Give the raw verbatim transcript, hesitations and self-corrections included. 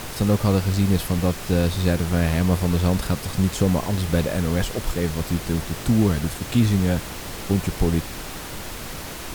ze dan ook hadden gezien is van dat uh, ze zeiden van Herman van der Zand gaat toch niet zomaar anders bij de N O S opgeven wat hij doet, de Tour, de verkiezingen, rondje politiek.